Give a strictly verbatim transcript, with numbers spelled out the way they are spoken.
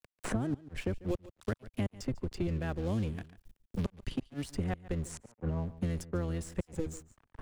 Sun worship was great antiquity in Babylonia, but appears to have been seasonal in its earliest phases.